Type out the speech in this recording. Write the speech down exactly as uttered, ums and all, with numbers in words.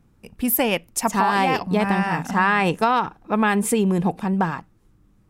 พิเศษเฉพาะแยกออกมาแยกต่างหากใช่ก็ประมาณ สี่หมื่นหกพัน บาท